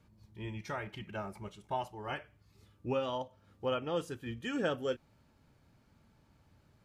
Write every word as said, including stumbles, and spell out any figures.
and you try and keep it down as much as possible, right? Well, what I've noticed, if you do have lead